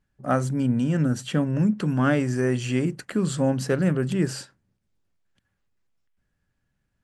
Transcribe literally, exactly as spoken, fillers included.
As meninas tinham muito mais é, jeito que os homens. Você lembra disso?